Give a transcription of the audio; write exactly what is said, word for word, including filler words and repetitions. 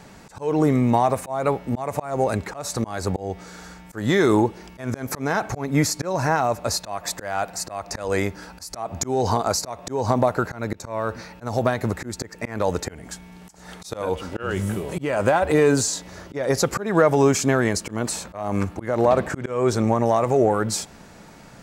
totally modifiable, modifiable and customizable for you, and then from that point you still have a stock Strat, a stock Tele, a stock dual, a stock dual humbucker kind of guitar, and a whole bank of acoustics and all the tunings. So that's very cool. Yeah, that is, yeah, it's a pretty revolutionary instrument. Um, we got a lot of kudos and won a lot of awards.